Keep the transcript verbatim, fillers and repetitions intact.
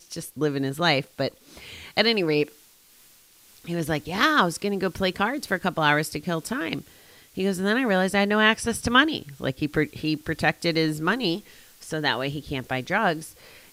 just living his life. But at any rate, he was like, yeah, I was going to go play cards for a couple hours to kill time. He goes, and then I realized I had no access to money. Like he, he protected his money so that way he can't buy drugs.